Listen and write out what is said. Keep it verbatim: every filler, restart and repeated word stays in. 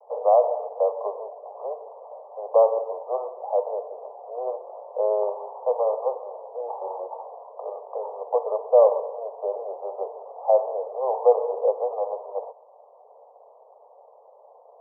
بعد الكوفيد تسعة عشر في بعض النزول حاليا في تسجيل كما نفس الجديد القدرة بتاعه في سريع حاليا يغلق الأذن مثل